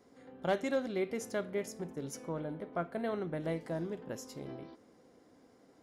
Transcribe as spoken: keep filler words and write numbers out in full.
ప్రతిరోజు latest updates మీరు తెలుసుకోవాలంటే పక్కనే ఉన్న బెల్ ఐకాన్ మీరు ప్రెస్ చేయండి.